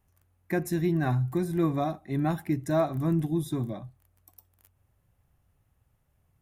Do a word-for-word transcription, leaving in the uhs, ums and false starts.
Kateřina Kozlová et Markéta Vondrousová.